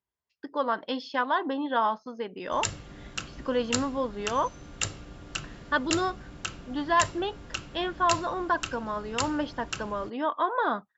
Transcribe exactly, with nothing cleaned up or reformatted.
Sık olan eşyalar beni rahatsız ediyor. Psikolojimi bozuyor. Ha, bunu düzeltmek en fazla on dakikamı alıyor, on beş dakikamı alıyor ama